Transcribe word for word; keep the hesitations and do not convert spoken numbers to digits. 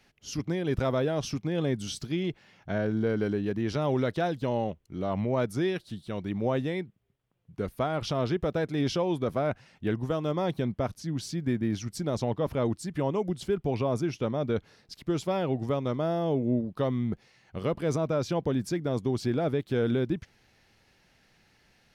soutenir les travailleurs, soutenir l'industrie. Euh, il y a des gens au local qui ont leur mot à dire, qui, qui ont des moyens de faire changer peut-être les choses, de faire... Il y a le gouvernement qui a une partie aussi des, des outils dans son coffre à outils, puis on a au bout du fil pour jaser justement de ce qui peut se faire au gouvernement ou comme représentation politique dans ce dossier-là avec le député.